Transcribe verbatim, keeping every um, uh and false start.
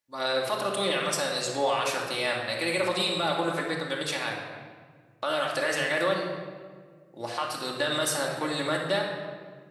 ما فترة طويلة يعني مثلا أسبوع عشرة أيام كده كده فاضيين بقى، كله في البيت ما بيعملش حاجة. فأنا رحت رازع جدول وحاطط قدام مثلا كل مادة